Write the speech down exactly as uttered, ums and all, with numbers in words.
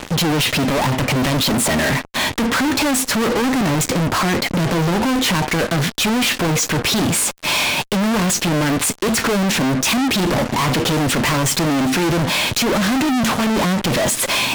Jewish people at the convention center. The protests were organized in part by the local chapter of Jewish Voice for Peace. In the last few months, it's grown from ten people advocating for Palestinian freedom to one hundred twenty activists,